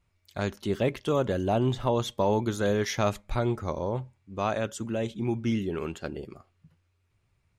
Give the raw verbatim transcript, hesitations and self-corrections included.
Als Direktor der Landhaus-Baugesellschaft Pankow war er zugleich Immobilienunternehmer.